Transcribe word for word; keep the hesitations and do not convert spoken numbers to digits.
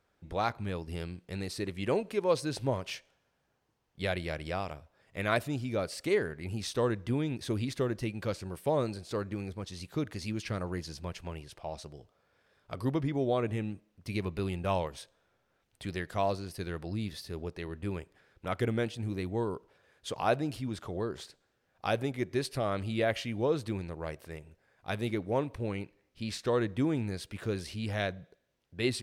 blackmailed him, and they said, if you don't give us this much, yada, yada, yada. And I think he got scared, and he started doing, so he started taking customer funds and started doing as much as he could because he was trying to raise as much money as possible. A group of people wanted him to give a billion dollars to their causes, to their beliefs, to what they were doing. I'm not going to mention who they were. So I think he was coerced. I think at this time, he actually was doing the right thing. I think at one point, he started doing this because he had basically